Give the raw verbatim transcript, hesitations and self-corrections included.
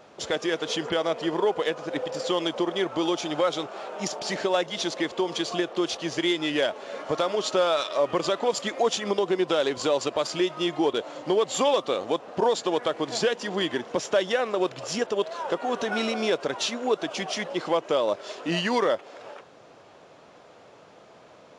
Хотя это чемпионат Европы, этот репетиционный турнир был очень важен и с психологической, в том числе, точки зрения. Потому что Барзаковский очень много медалей взял за последние годы. Но вот золото, вот просто вот так вот взять и выиграть, постоянно вот где-то вот какого-то миллиметра, чего-то чуть-чуть не хватало. И Юра...